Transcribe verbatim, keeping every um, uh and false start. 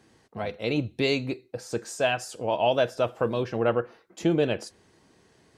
right? Any big success or all that stuff, promotion, whatever, two minutes.